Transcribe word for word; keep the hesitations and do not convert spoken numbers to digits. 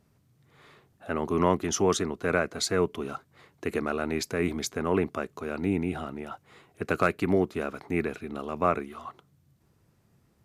Hän on kuin onkin suosinut eräitä seutuja, tekemällä niistä ihmisten olinpaikkoja niin ihania, että kaikki muut jäävät niiden rinnalla varjoon.